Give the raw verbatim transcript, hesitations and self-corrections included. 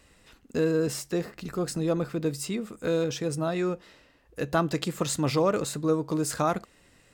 З тих кількох знайомих видавців, що я знаю, там такі форс-мажори, особливо коли з Харкова.